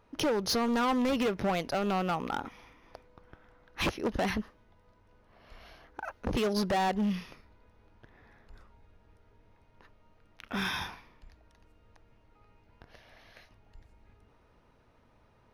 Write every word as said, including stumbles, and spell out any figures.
killed, so now I'm negative points. Oh no, no, I'm not. I feel bad. Feels bad.